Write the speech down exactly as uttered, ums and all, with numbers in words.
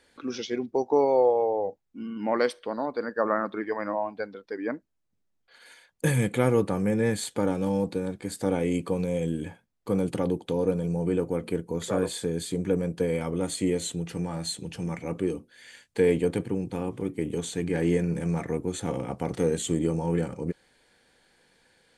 incluso ser un poco molesto, ¿no? Tener que hablar en otro idioma y no entenderte bien. Eh, claro, también es para no tener que estar ahí con el, con el traductor en el móvil o cualquier cosa, Claro. es eh, simplemente hablas y es mucho más, mucho más rápido. Te, yo te preguntaba porque yo sé que ahí en, en Marruecos, a- aparte de su idioma, obvia-